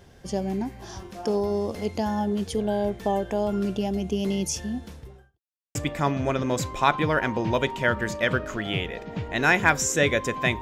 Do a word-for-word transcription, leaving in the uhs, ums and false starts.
যাবে না। তো এটা আমি চুলার পাওয়ারটা মিডিয়ামে দিয়ে নিয়েছি। Become one of the most popular and beloved characters ever created, and I have Sega to thank